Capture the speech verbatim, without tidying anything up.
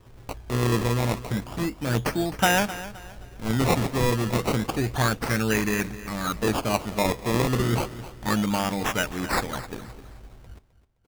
And I want to complete my toolpath. And this is where we get some toolpath generated uh, based off of our parameters on the models that we've selected.